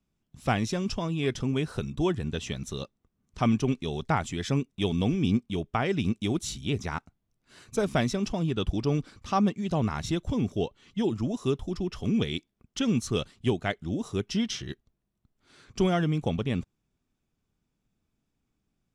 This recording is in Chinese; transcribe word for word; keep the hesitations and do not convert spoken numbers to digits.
返乡创业成为很多人的选择，他们中有大学生，有农民，有白领，有企业家。在返乡创业的途中，他们遇到哪些困惑，又如何突出重围？政策又该如何支持？中央人民广播电台